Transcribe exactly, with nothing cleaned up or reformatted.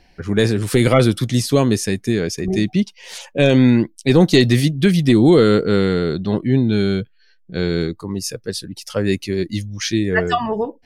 Je vous laisse, je vous fais grâce de toute l'histoire, mais ça a été, ça a été épique. Euh, et donc il y a des, deux vidéos, euh, euh, dont une, euh, comment il s'appelle, celui qui travaille avec euh, Yves Boucher. Euh, Nathan Moreau.